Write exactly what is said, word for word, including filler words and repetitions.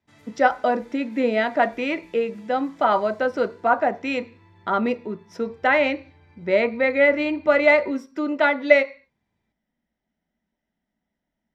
तुमच्या अर्थीक ध्येयां खातीर एकदम फावो तो सोदपा खातीर आमी उत्सूकतायेन वेगवेगळे रीण पर्याय उस्तून काडले.